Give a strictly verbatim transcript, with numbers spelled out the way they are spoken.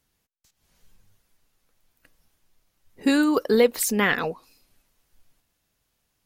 Who Lives Now?